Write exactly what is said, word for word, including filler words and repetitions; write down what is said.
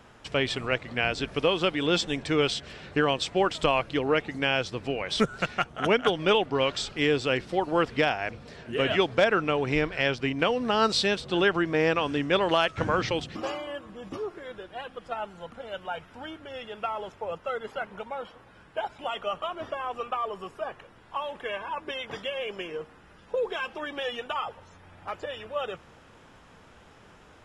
face and recognize it. For those of you listening to us here on Sports Talk, you'll recognize the voice. Wendell Middlebrooks is a Fort Worth guy, yeah. but you'll better know him as the no-nonsense delivery man on the Miller Lite commercials. Man, did you hear that advertisers are paying like three million dollars for a thirty-second commercial? That's like one hundred thousand dollars a second. I don't care how big the game is. Who got three million dollars? I tell you what, if